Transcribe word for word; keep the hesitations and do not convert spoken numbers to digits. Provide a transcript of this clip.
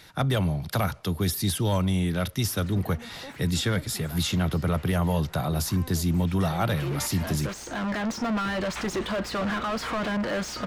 abbiamo tratto questi suoni. L'artista dunque eh, diceva che si è avvicinato per la prima volta alla sintesi modulare, una sintesi. Es ist ähm, ganz normal, dass die Situation herausfordernd ist.